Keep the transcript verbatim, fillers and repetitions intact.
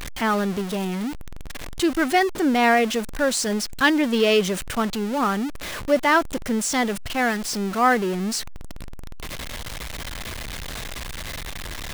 Allen began, to prevent the marriage of persons under the age of twenty-one without the consent of parents and guardians